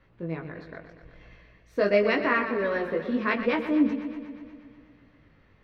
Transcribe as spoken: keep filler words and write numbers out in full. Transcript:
the vampire scrubs. So they went back and realized that he had, yes, indeed,